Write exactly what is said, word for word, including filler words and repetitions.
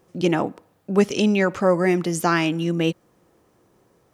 you know, within your program design, you may